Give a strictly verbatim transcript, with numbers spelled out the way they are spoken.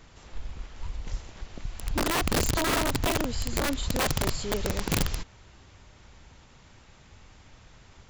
игра престолов первый сезон четвертая серия